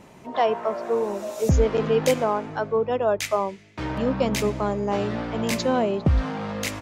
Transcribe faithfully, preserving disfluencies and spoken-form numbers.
Type of room is available on agoda dot com. You can book online and enjoy it.